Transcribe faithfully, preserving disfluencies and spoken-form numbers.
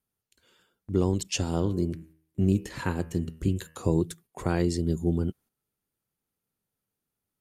Blond child in knit hat and pink coat cries in a woman